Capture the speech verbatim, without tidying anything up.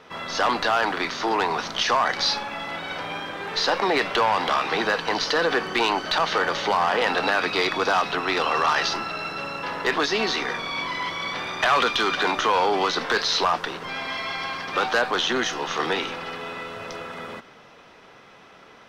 Some time to be fooling with charts. Suddenly it dawned on me that instead of it being tougher to fly and to navigate without the real horizon, it was easier. Altitude control was a bit sloppy, but that was usual for me.